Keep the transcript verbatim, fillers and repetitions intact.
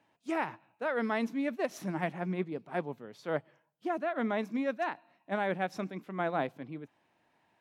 yeah, that reminds me of this. And I'd have maybe a Bible verse. Or, yeah, that reminds me of that. And I would have something from my life. And he would,